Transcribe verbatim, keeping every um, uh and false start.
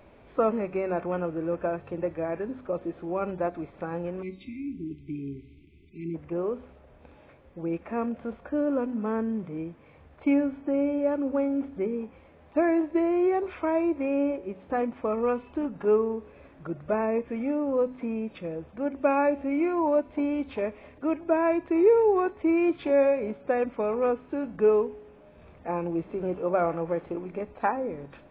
song again at one of the local kindergartens, because it's one that we sang in my childhood days. And it goes, we come to school on Monday, Tuesday and Wednesday, Thursday and Friday, it's time for us to go. Goodbye to you, oh teachers, goodbye to you, oh teacher, goodbye to you, oh teacher, it's time for us to go. And we sing it over and over till we get tired.